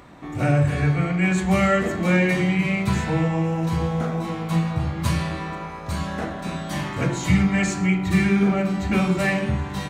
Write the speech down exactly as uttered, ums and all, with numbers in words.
that heaven is worth waiting for, that you miss me too. Until then,